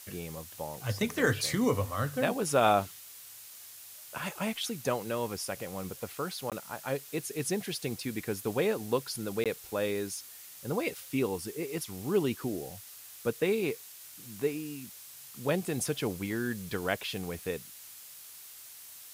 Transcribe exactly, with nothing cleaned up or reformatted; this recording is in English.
game of Bonk. I think there are two of them, aren't there? That was uh I, I actually don't know of a second one, but the first one, I, I it's it's interesting too because the way it looks and the way it plays and the way it feels, it, it's really cool. But they they went in such a weird direction with it